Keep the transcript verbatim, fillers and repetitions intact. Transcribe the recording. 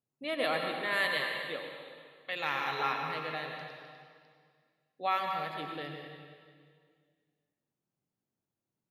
เนี่ยเดี๋ยวอาทิตย์หน้าเนี่ยเดี๋ยวไปลาล้างให้ก็ได้นะว่างทั้งอาทิตย์เลย